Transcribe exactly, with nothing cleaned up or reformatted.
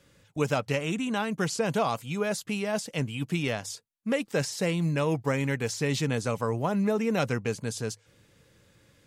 with up to eighty-nine percent off U S P S and U P S. Make the same no-brainer decision as over one million other businesses.